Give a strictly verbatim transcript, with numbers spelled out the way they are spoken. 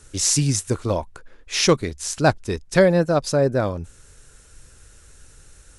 He seized the clock, shook it, slapped it, turned it upside down.